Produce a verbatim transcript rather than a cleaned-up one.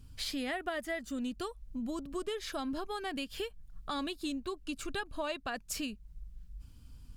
Share বাজারজনিত বুদ্বুদের সম্ভাবনা দেখে আমি কিন্তু কিছুটা ভয় পাচ্ছি।